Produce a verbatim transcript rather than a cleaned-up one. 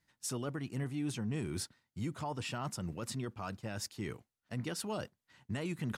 Celebrity interviews or news, you call the shots on what's in your podcast queue. And guess what? Now you can